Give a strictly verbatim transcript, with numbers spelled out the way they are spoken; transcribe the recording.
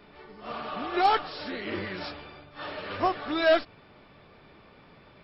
Nazis! A blessed